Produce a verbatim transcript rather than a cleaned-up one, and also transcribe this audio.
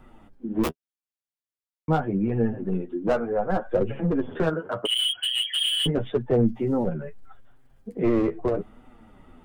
y viene de larga data. Yo empecé a la setenta y nueve. Eh, bueno,